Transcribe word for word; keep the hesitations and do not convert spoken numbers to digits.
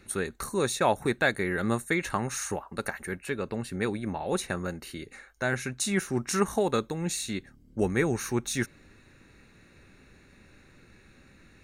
所以特效会带给人们非常爽的感觉，这个东西没有一毛钱问题。但是技术之后的东西，我没有说技术。